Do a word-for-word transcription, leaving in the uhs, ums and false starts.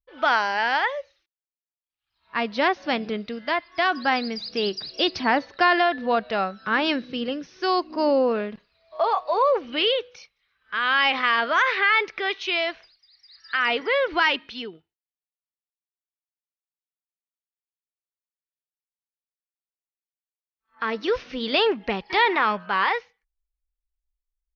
But I just went into the tub by mistake. It has colored water. I am feeling so cold. Oh, oh, wait. I have a handkerchief. I will wipe you. Are you feeling better now, Buzz?